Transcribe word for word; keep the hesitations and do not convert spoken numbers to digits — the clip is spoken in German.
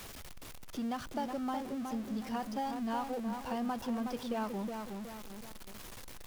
Die Nachbargemeinden sind Licata, Naro und Palma di Montechiaro.